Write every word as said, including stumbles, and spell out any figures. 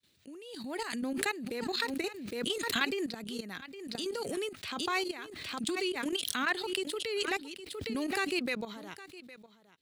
ᱩᱱᱤ ᱦᱚᱲᱟᱜ ᱱᱚᱝᱠᱟᱱ ᱵᱮᱵᱚᱦᱟᱨ ᱛᱮ ᱤᱧ ᱟᱹᱰᱤᱧ ᱨᱟᱹᱜᱤᱭᱮᱱᱟ᱾ ᱤᱧ ᱫᱚ ᱩᱱᱤᱧ ᱛᱷᱟᱯᱟᱭᱮᱭᱟ ᱡᱩᱫᱤ ᱩᱱᱤ ᱟᱨᱦᱚᱸ ᱠᱤᱪᱷᱩ ᱴᱤᱲᱤᱡ ᱞᱟᱹᱜᱤᱫ ᱱᱚᱝᱠᱟ ᱜᱮ ᱵᱮᱵᱚᱦᱟᱨᱟ᱾